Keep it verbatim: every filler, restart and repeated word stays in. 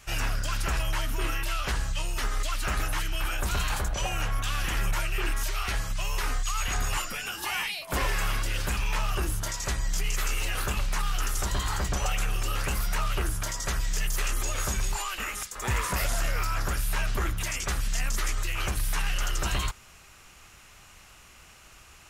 Watch out when we pulling up. Ooh, watch out cause we moving fast. Ooh, all these moving in the truck. Ooh, all these pull up in the light. Ooh, get demolished. B B S no polish. Boy, you look astonished. This is what you wanted. Make sure I reciprocate everything you said alike.